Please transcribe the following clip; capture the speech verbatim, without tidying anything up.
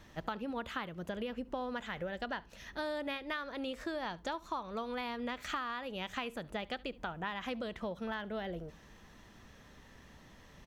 แต่ตอนที่โมดถ่ายเดี๋ยวโมจะเรียกพี่โป้มาถ่ายด้วยแล้วก็แบบเออแนะนำอันนี้คือแบบเจ้าของโรงแรมนะคะอะไรเงี้ยใครสนใจก็ติดต่อได้แล้วให้เบอร์โทรข้างล่างด้วยอะไรเงี้ย